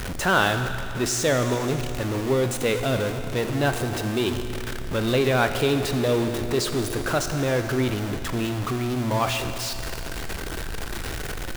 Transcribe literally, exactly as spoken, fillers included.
time, this ceremony, and the words they uttered meant nothing to me, but later I came to know that this was the customary greeting between green Martians.